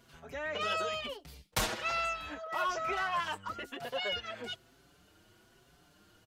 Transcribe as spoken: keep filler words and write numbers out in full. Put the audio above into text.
Okay. Oh god!